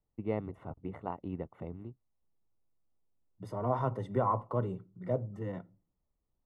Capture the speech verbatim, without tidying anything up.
جامد فبيخلع ايدك، فاهمني؟ بصراحة تشبيه عبقري بجد.